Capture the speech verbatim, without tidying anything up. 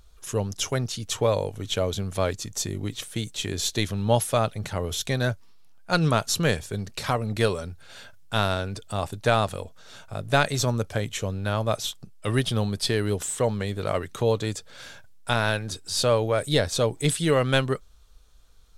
from twenty twelve, which I was invited to, which features Stephen Moffat and Carol Skinner and Matt Smith and Karen Gillan and Arthur Darvill. Uh, that is on the Patreon now. That's original material from me that I recorded. And so, uh, yeah, so if you're a member